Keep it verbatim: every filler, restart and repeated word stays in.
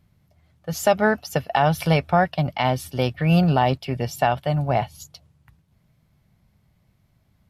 The suburbs of Owsley Park and Astley Green lie to the south and west.